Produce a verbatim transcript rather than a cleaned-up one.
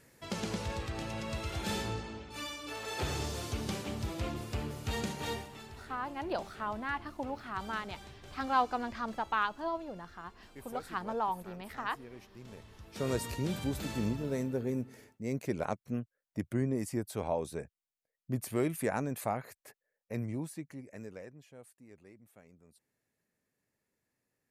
งั้นเดี๋ยวคราวหน้าถ้าคุณลูกค้ามาเนี่ยทางเรากำลังทำสปาเพิ่มอยู่นะคะคุณลูกค้ามาลองดีไหมคะ Schon als Kind wusste die Niederländerin Nienke Latten, die Bühne ist ihr Zuhause. Mit zwölf Jahren entfacht ein Musical eine Leidenschaft, die ihr Leben verändern soll.